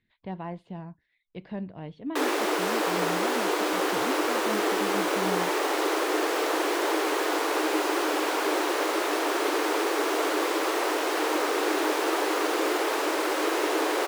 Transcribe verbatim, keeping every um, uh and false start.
der weiß ja, ihr könnt euch immer noch